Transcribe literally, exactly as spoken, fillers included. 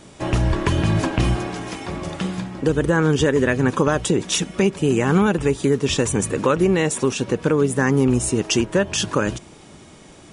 Dobar dan vam želi Dragana Kovačević. peti je januar dve hiljade šesnaeste godine, slušate prvo izdanje emisije Čitač, koja će